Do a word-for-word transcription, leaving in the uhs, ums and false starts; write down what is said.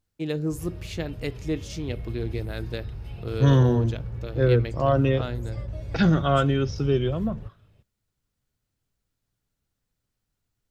ile hızlı pişen etler için yapılıyor genelde e, hmm. ocakta. Evet, yemek. Ani, Aynen. ani ısı veriyor ama.